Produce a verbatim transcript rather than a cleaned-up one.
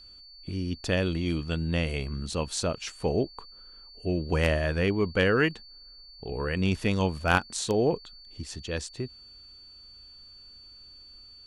He tell you the names of such folk, or where they were buried, or anything of that sort?" he suggested.